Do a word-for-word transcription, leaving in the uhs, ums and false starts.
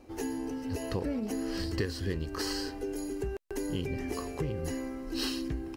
やっとデスフェニックスいいね、かっこいいよね。